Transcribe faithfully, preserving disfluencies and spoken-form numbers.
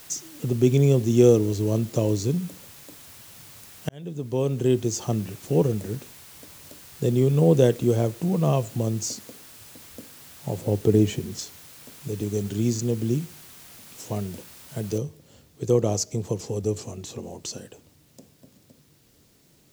at the beginning of the year was one thousand, and if the burn rate is one hundred, four hundred, then you know that you have two and a half months of operations that you can reasonably fund at the without asking for further funds from outside.